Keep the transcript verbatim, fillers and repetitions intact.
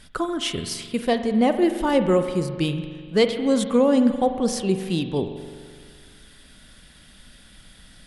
Conscious, he felt in every fiber of his being that he was growing hopelessly feeble.